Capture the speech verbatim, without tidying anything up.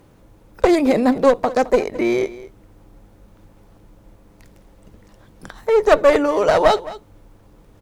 ก็ยังเห็นทำตัวปกติดีใครจะไปรู้แล้วว่า